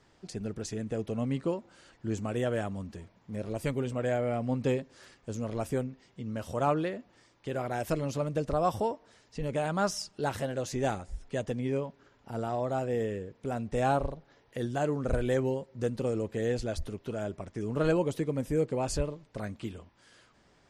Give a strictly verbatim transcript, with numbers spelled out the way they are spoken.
siendo el presidente autonómico Luis María Beamonte. Mi relación con Luis María Beamonte es una relación inmejorable. Quiero agradecerle no solamente el trabajo, sino que además la generosidad que ha tenido a la hora de plantear el dar un relevo dentro de lo que es la estructura del partido. Un relevo que estoy convencido que va a ser tranquilo.